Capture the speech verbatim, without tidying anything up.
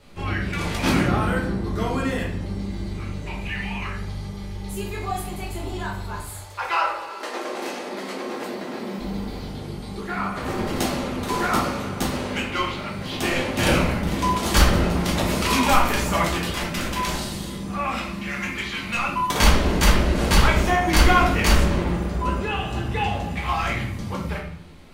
We're going in. Fuck you are. See if your boys can take some heat off of us. I got it. Look out. Look out. Mendoza, stand down. You got this, Sergeant. Ah, oh, damn it, this is not... I said we got this. Let's go, let's go. Guys, what the...